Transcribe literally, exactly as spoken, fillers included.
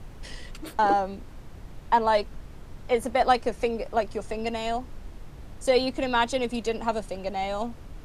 um, and like it's a bit like a finger, like your fingernail. So you can imagine if you didn't have a fingernail,